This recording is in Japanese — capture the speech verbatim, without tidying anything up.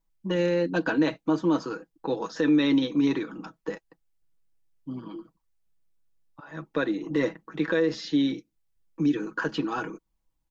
で、なんかね、ますますこう鮮明に見えるようになって、うん、やっぱりね、繰り返し見る価値のある